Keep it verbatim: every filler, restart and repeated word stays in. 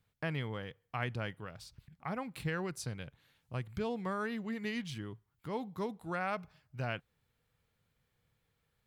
Anyway, I digress. I don't care what's in it. Like, Bill Murray, we need you. Go, go grab that